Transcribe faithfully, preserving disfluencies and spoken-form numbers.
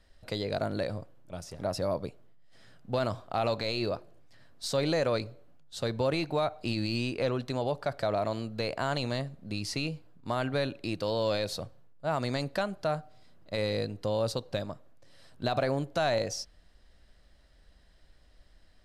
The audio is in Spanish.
que llegaran lejos. Gracias. Gracias, papi. Bueno, a lo que iba. Soy Leroy, soy boricua y vi el último podcast que hablaron de anime, D C, Marvel y todo eso. A mí me encanta eh, en todos esos temas. La pregunta es...